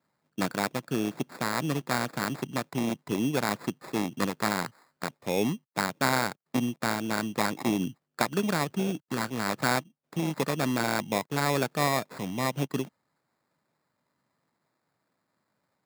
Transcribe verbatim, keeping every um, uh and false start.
นะครับก็คือ สิบสามนาฬิกาสามสิบนาที ถึงเวลา สิบสี่นาฬิกากับผมตาต้าอินตานามยางอื่นกับเรื่องราวที่หลากหลายครับที่จะได้นำมาบอกเล่าแล้วก็ส่งมอบให้ทุก